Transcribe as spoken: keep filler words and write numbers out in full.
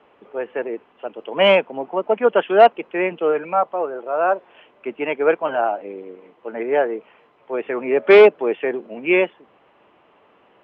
puede ser eh, Santo Tomé, como cualquier otra ciudad que esté dentro del mapa o del radar, que tiene que ver con la, eh, con la idea de, puede ser un I D P, puede ser un I E S,